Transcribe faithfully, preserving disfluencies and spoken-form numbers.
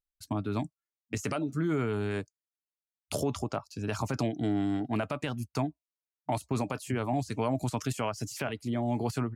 à deux ans. Mais c'était pas non plus euh, trop trop tard. C'est-à-dire qu'en fait, on on on n'a pas perdu de temps en se posant pas dessus avant. On s'est vraiment concentré sur satisfaire les clients, grossir le